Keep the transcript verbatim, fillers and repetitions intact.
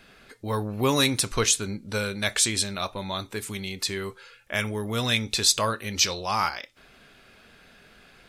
We're willing to push the the next season up a month if we need to, and we're willing to start in July.